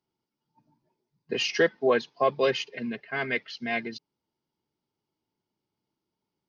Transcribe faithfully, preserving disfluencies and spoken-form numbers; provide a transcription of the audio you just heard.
The strip was published in the Comics magazine.